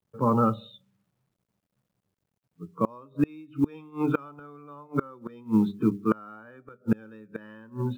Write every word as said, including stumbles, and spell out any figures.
upon us, because these wings are no longer wings to fly, but merely vans